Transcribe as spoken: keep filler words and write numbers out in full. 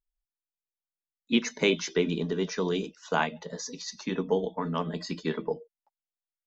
Each page may be individually flagged as executable or non-executable.